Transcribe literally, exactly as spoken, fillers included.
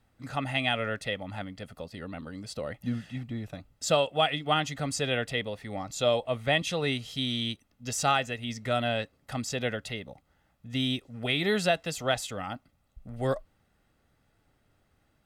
come hang out at our table. I'm having difficulty remembering the story. You you do your thing. So why why don't you come sit at our table if you want? So eventually he decides that he's gonna come sit at our table. The waiters at this restaurant were